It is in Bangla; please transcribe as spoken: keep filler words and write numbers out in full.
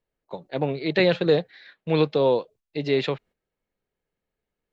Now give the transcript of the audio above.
কম, এবং এটাই আসলে মূলত এই যে এইসব